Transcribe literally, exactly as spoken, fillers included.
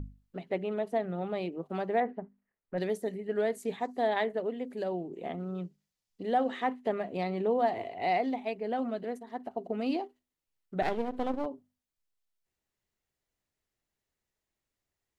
محتاجين مثلا ان هم يروحوا مدرسة. المدرسة دي دلوقتي حتى عايزة اقولك لو يعني لو حتى ما- يعني اللي هو اقل حاجة، لو مدرسة حتى حكومية بقى ليها طلبات.